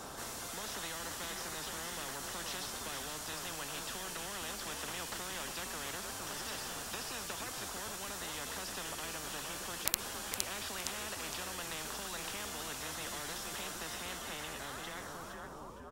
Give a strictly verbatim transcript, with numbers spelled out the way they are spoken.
Most of the artifacts in this room uh, were purchased by Walt Disney when he toured New Orleans with Emile Curry, our decorator. This is the harpsichord, one of the uh, custom items that he purchased. He actually had a gentleman named Colin Campbell, a Disney artist, paint this hand painting of Jack